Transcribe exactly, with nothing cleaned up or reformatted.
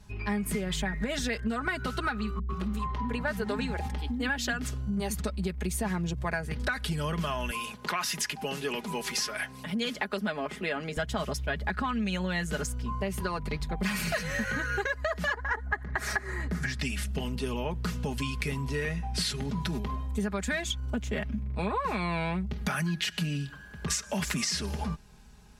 Anciaša. Vieš, že normálne toto ma vy, vy, privádza do vývrtky. Nemáš šancu. Dnes to ide, prisahám, že poraziť. Taký normálny, klasický pondelok v office. Hneď ako sme vošli, on mi začal rozprávať, ako on miluje zrsky. Daj si dole tričko, prosím. Vždy v pondelok po víkende sú tu. Ty sa počuješ? Počujem. Mm. Paničky z ofisu.